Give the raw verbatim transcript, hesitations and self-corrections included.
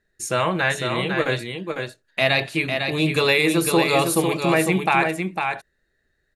São, né, de São, né, de línguas, línguas, era que era o que o inglês eu sou, inglês eu eu sou sou, muito eu mais sou muito mais empático empático.